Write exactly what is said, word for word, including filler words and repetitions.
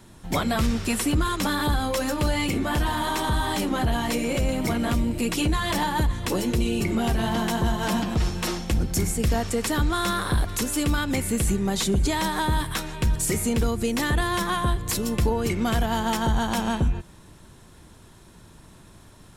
Mwanamke simama wewe imara imara eh, mwanamke kinara wewe imara. Tusikate tamaa, tusimame sisi mashujaa, sisi ndo vinara, tuko imara.